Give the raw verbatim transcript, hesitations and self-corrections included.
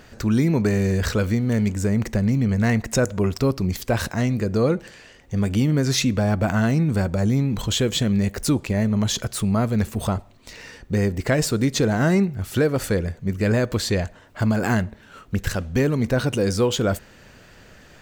בתולים או בחלבים מגזעים קטנים עם עיניים קצת בולטות ומפתח עין גדול, הם מגיעים עם איזושהי בעיה בעין, והבעלים חושב שהם נעקצו, כי העין ממש עצומה ונפוחה. בבדיקה יסודית של העין, הפלא ופלא, מתגלה הפושע, המלען, מתחבא לו מתחת לאזור של האף...